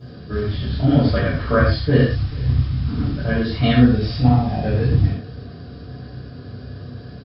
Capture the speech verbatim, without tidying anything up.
where it's just almost like a pressed fist. But I just hammered the snot out of it.